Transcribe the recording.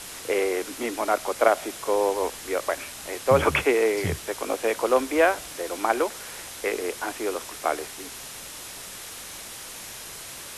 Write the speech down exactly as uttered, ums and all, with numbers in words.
eh, mismo narcotráfico, bueno, eh, todo lo que sí. se conoce de Colombia, de lo malo, eh, han sido los culpables. ¿sí?